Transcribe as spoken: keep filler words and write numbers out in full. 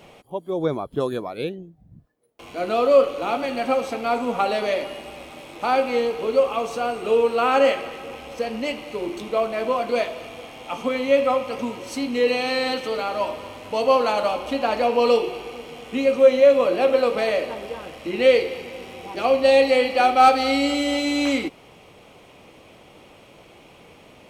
ဟောပြောပွဲမှာပြောခဲ့ပါတယ်ကျွန်တော်တို့လာမယ့်၂၀၁၅ခုဟာလည်းပဲဟာဒီဘုရားအောင်ဆန်းလိုလားတဲ့စနစ်ကိုထူထောင်နိုင်ဖို့အတွက်အခွင့်အရေးကောင်းတစ်ခုရှိနေတယ်ဆိုတာတော့ပေါ်ပေါက်လာတော့ဖြစ်တာကြောင့်မို့လို့ဒီအခွင့်အရေးကိုလက်မလွတ်ပဲဒီနေ့ကြောင်းကျဲရိတ်တာပါပြီ